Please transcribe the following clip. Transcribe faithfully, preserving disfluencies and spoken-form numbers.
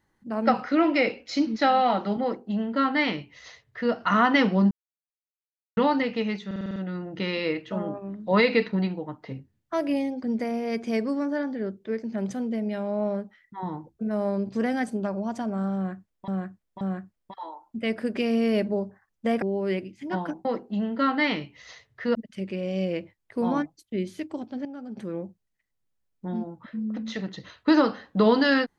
그러니까 나는, 그런 게 음, 진짜 너무 인간의 그 안에 원 드러내게 해주는 게 좀 어, 저에게 돈인 것 같아. 하긴, 근데 대부분 사람들이 로또 일 등 당첨되면, 어, 그러면 불행해진다고 하잖아. 어, 근데 그게 뭐, 내가 뭐 얘기 생각하면 어. 또 인간의 그, 되게 교만할 어, 수 있을 것 같다는 생각은 들어. 음, 어, 음, 그치, 그치. 그래서 너는